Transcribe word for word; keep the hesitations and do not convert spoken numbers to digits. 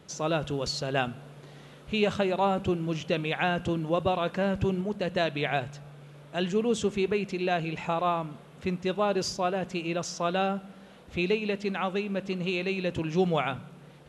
الصلاة والسلام هي خيرات مجتمعات وبركات متتابعات. الجلوس في بيت الله الحرام في انتظار الصلاة إلى الصلاة في ليلة عظيمة هي ليلة الجمعة،